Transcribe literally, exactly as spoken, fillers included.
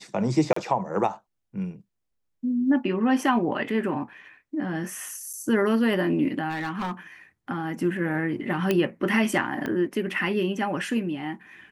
反正一些小窍门吧。嗯，那比如说像我这种，呃，四十多岁的女的，然后，呃，就是然后也不太想、呃、这个茶叶影响我睡眠。